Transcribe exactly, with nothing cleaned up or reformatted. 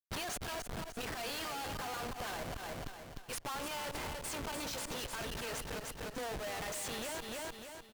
Оркестр Михаила Калантай исполняет симфонический оркестр «Новая Россия»